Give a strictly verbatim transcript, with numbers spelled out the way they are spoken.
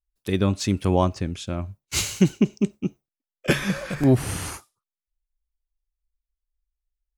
they don't seem to want him. So, oof.